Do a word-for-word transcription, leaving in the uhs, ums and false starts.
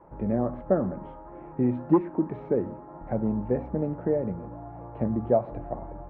In our experiments, it is difficult to see how the investment in creating it can be justified.